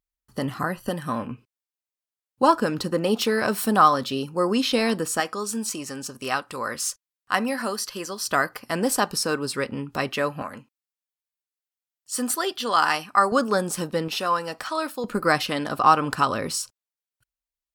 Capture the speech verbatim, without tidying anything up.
than hearth and home. Welcome to the Nature of Phenology, where we share the cycles and seasons of the outdoors. I'm your host, Hazel Stark, and this episode was written by Joe Horn. Since late July, our woodlands have been showing a colorful progression of autumn colors.